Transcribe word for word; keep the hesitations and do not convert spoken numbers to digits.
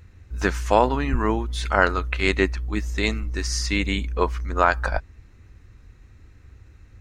The following roads are located within the city of Milaca.